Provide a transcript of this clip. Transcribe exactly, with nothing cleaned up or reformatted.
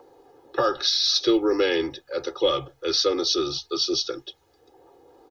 Parks still remained at the club as Souness's assistant.